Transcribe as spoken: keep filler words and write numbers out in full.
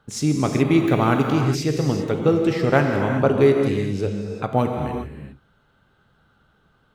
C مغربی command کی حیثیت منتقل تہٕ شُراہ نومبر گٔیہِ تِہنٛز اپوائنٹمنٹ۔